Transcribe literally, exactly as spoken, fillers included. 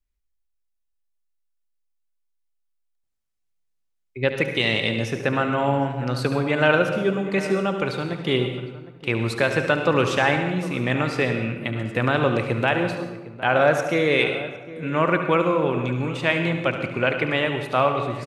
Fíjate que en ese tema no, no sé muy bien. La verdad es que yo nunca he sido una persona que, que buscase tanto los shinies y menos en, en el tema de los legendarios. La verdad es que no recuerdo ningún shiny en particular que me haya gustado lo suficiente